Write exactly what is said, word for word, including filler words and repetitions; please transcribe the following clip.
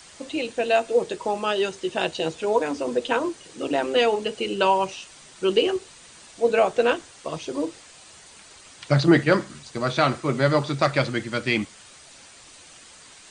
får tillfälle att återkomma just i färdtjänstfrågan som bekant. Då lämnar jag ordet till Lars Brodén, Moderaterna. Varsågod. Tack så mycket. Det ska vara kärnfullt. Men jag vill också tacka så mycket för att